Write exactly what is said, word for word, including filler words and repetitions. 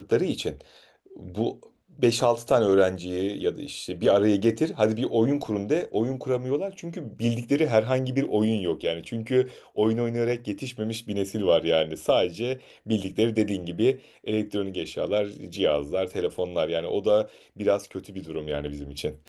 için bu beş altı tane öğrenciyi ya da işte bir araya getir, hadi bir oyun kurun de, oyun kuramıyorlar çünkü bildikleri herhangi bir oyun yok yani. Çünkü oyun oynayarak yetişmemiş bir nesil var yani. Sadece bildikleri dediğin gibi elektronik eşyalar, cihazlar, telefonlar, yani o da biraz kötü bir durum yani bizim için.